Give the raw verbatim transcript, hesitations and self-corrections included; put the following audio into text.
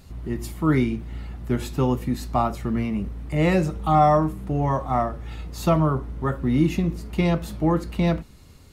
It's free. There's still a few spots remaining, as are for our summer recreation camp, sports camp.